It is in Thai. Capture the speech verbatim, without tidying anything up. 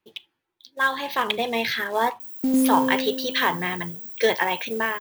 เล่าให้ฟังได้ไหมคะว่า สอง อาทิตย์ที่ผ่านมามันเกิดอะไรขึ้นบ้าง?